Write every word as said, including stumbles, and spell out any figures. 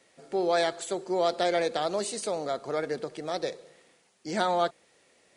一方は約束を与えられたあの子孫が来られる時まで、違反は